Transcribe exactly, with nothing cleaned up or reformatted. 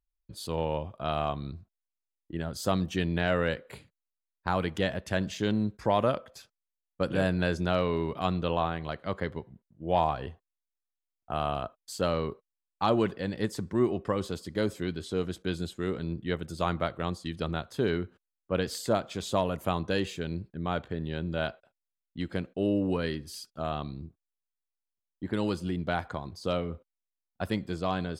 or, um, you know, some generic how to get attention product, but yeah. then there's no underlying like, okay, but why? Uh, so I would, and it's a brutal process to go through the service business route, and you have a design background, so you've done that too, but it's such a solid foundation, in my opinion, that you can always, um, you can always lean back on. So I think designers